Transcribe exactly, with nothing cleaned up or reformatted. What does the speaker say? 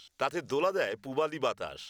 তাতে দোলা দেয় পূবালি বাতাস।